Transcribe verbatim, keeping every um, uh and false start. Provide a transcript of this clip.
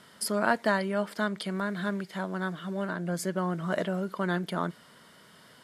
به سرعت دریافتم که من هم میتوانم همان اندازه به آنها ارائه کنم که آنها